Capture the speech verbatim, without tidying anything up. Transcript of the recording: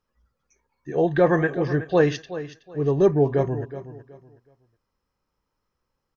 The old government was replaced with a liberal government.